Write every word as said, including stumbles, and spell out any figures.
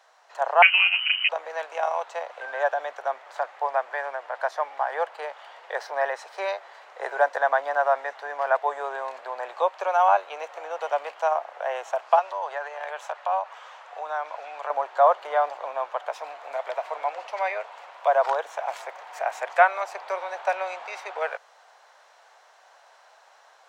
Cerrado también el día de noche, inmediatamente zarpó también una embarcación mayor que es un L S G. Eh, durante la mañana también tuvimos el apoyo de un, de un helicóptero naval y en este minuto también está eh, zarpando, o ya debe haber zarpado, una, un remolcador que lleva una embarcación, una plataforma mucho mayor para poder acercarnos al sector donde están los indicios y poder